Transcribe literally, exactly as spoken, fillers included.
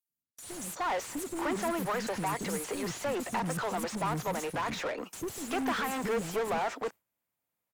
Plus, Quince only works with factories that use safe, ethical, and responsible manufacturing. Get the high-end goods you'll love with